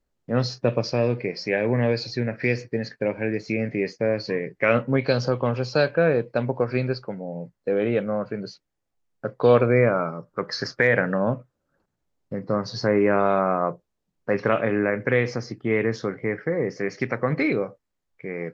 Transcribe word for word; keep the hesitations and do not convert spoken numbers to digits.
¿Ya no se te ha pasado que si alguna vez has ido a una fiesta, tienes que trabajar el día siguiente y estás eh, ca- muy cansado con resaca, eh, tampoco rindes como debería, ¿no? Rindes acorde a lo que se espera, ¿no? Entonces ahí ya el tra- el- la empresa, si quieres, o el jefe, se desquita contigo, que